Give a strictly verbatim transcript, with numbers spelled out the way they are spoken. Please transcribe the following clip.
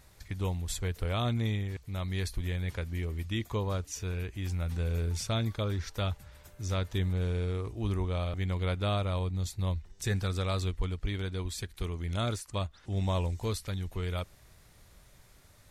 dom u Svetoj Ani, na mjestu gdje je nekad bio Vidikovac, iznad sanjkališta, zatim udruga vinogradara, odnosno Centar za razvoj poljoprivrede u sektoru vinarstva u Malom Kostanju koji